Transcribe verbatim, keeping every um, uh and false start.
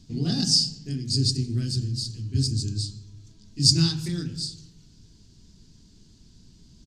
less than existing residents and businesses is not fairness.